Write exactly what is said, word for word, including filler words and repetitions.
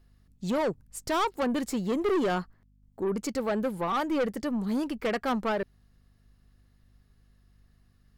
யோ, stop வந்துருச்சு, எந்திரியா. குடிச்சிட்டு வந்து வாந்தி எடுத்துட்டு மயங்கி கிடக்கான் பாரு.